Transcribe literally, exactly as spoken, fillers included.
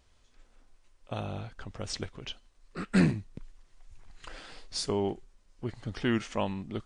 uh, compressed liquid. So we can conclude from look